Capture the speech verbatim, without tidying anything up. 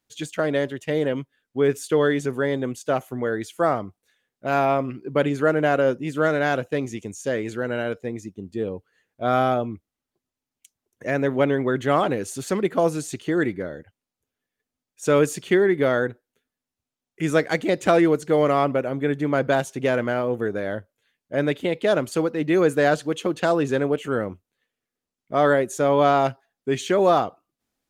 just trying to entertain him with stories of random stuff from where he's from. Um, but he's running out of, he's running out of things he can say. He's running out of things he can do. Um, and they're wondering where John is. So somebody calls his security guard. So his security guard, he's like, I can't tell you what's going on, but I'm going to do my best to get him out over there. And they can't get him. So what they do is they ask which hotel he's in and which room. All right. So, uh, they show up